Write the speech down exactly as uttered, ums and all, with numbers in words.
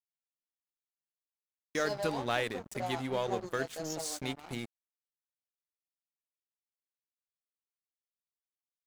We are delighted to give you all a virtual sneak peek